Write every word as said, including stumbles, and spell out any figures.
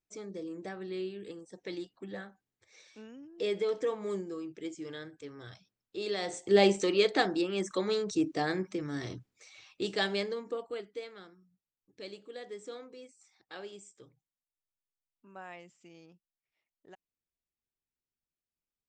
de Linda Blair en esa película es de Mm, otro mundo impresionante, mae. Y las, la historia también es como inquietante, mae. Y cambiando un poco el tema, películas de zombies, ¿ha visto? mae, sí.